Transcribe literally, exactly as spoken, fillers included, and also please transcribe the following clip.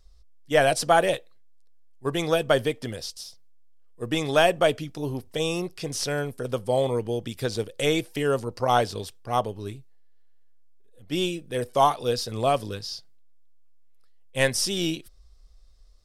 Yeah, that's about it. We're being led by victimists. We're being led by people who feign concern for the vulnerable because of A, fear of reprisals, probably. B, they're thoughtless and loveless. And C,